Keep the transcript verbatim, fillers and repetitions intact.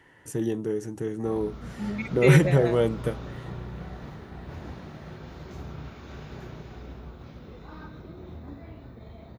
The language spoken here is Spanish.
leyendo eso, entonces no, no, no Literal. aguanta.